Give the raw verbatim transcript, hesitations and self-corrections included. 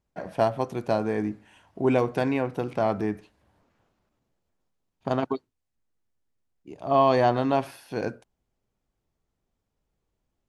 في فترة اعدادي، ولو تانية وتالتة اعدادي. فانا كنت اه يعني انا في